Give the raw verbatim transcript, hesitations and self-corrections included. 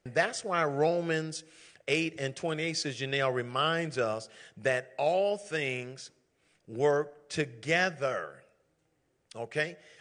That's why Romans eight and twenty-eight, says Janelle, reminds us that all things work together. Okay?